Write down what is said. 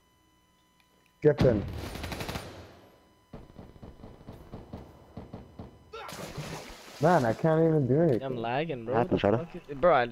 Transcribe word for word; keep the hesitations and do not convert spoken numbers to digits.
Captain. Man, I can't even do anything. I'm lagging, bro. What the fuck is... Bro, I